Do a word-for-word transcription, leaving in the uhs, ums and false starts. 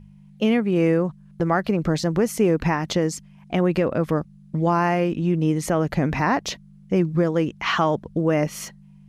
interview the marketing person with C O Patches, and we go over why you need a silicone patch. They really help with